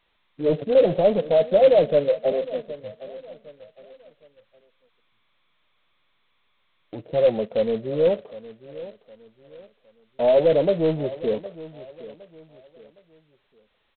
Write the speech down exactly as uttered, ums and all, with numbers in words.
Yaşıyorum kanka. Fatiha'ya da uçar ama kanadı yok. Ağlar ama göz yok.